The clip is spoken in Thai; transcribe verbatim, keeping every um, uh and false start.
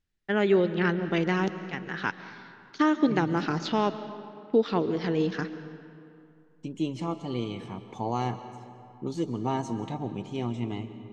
แล้วเราโยนงานลงไปได้เหมือนกันนะคะถ้าคุณอืดำล่ะคะชม อบภูเขาหรือทะเลคะจริงๆชอบทะเลครับเพราะว่ารู้สึกเหมือนว่าสมมุติถ้าผมไปเที่ยวใช่ไหม